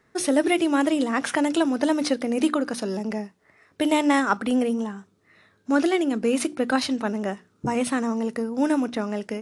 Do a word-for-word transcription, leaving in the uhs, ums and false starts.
Celebrity மாதிரி லேக்ஸ் கணக்கில் முதலமைச்சருக்கு நிதி கொடுக்க சொல்லுங்க. பின்ன என்ன அப்படிங்கிறீங்களா? முதல்ல நீங்கள் பேசிக் ப்ரிகாஷன் பண்ணுங்கள். வயசானவங்களுக்கு, ஊனமுற்றவங்களுக்கு,